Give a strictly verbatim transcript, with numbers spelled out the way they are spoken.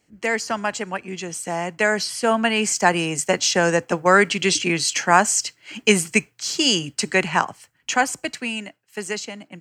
There's so much in what you just said. There are so many studies that show that the word you just used, trust, is the key to good health. Trust between physician and